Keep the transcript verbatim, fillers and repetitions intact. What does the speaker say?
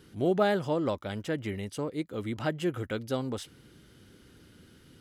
Mobile हो लोकांच्या जिणेचो एक अविभाज्य घटक जावन बसला.